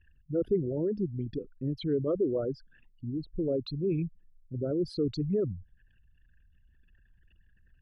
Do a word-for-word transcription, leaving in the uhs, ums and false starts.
Nothing warranted me to answer him otherwise. He was polite to me, and I was so to him.